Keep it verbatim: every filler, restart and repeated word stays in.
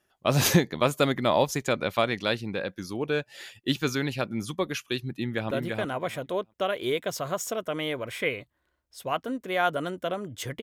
Was es, was es damit genau auf sich hat, erfahrt ihr gleich in der Episode. Ich persönlich hatte ein super Gespräch mit ihm. Wir haben ihn gehabt. तदिकनवशतोत्तर एकसहस्रतमे वर्षे स्वातन्त्र्यादनन्तरं झटिति